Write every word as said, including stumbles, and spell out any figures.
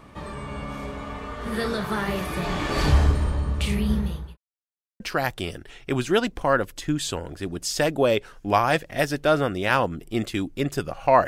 The Leviathan, dreaming. Track in. It was really part of two songs. It would segue live, as it does on the album, into Into the Heart.